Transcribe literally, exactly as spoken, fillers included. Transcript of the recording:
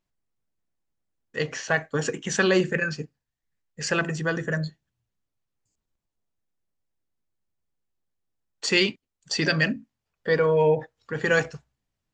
Exacto, es, es que esa es la diferencia. Esa es la principal diferencia. Sí, sí también, pero prefiero esto.